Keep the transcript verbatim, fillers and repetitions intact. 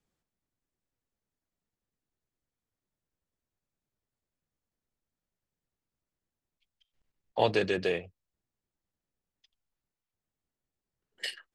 어, 네네네.